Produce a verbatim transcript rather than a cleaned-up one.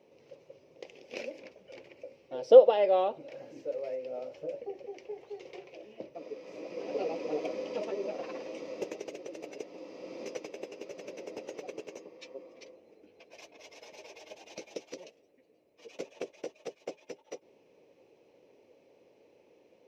Masuk Pak Eko. Masuk Pak Eko.